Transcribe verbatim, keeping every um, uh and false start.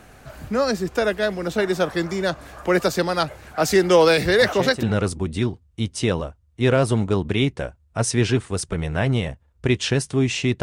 No, es estar acá en Buenos Aires, Argentina, por esta semana haciendo desde lejos. Тщательно разбудил и тело, и разум Гэлбрейта, освежив воспоминания, предшествующие